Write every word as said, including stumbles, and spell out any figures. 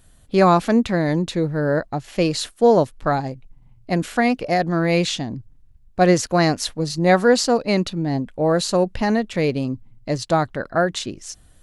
He often turned to her a face full of pride and frank admiration, but his glance was never so intimate or so penetrating as Doctor Archie's.